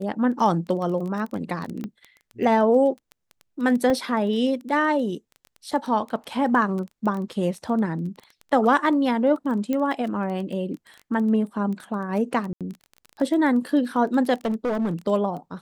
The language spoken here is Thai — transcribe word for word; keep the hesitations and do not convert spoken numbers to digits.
อะมันอ่อนตัวลงมากเหมือนกัน แล้วมันจะใช้ได้เฉพาะกับแค่บางบางเคสเท่านั้น แต่ว่าอันเนี้ยด้วยความที่ว่า mRNA มันมีความคล้ายกัน เพราะฉะนั้นคือเขามันจะเป็นตัวเหมือนตัวหลอกอะ